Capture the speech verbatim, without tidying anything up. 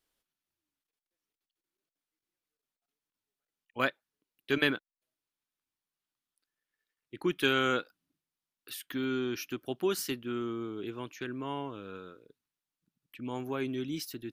Ouais, de même. Écoute, euh, ce que je te propose, c'est de éventuellement, euh, tu m'envoies une liste de